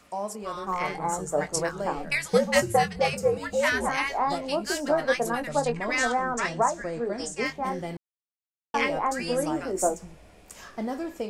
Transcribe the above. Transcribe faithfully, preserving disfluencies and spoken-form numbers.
All the other fragrances that go later. Here's a look at that seven-day forecast and looking good with the nice weather sticking around right fragrance, and then and breezy. Another thing